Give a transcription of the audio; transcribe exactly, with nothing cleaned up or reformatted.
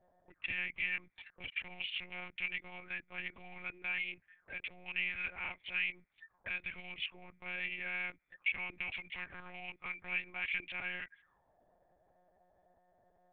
Again, was close to uh, getting goal led by a goal at nine, uh, to one in at half time. Uh, the goal scored by uh, Sean Duffin for Tyrone and Brian McIntyre.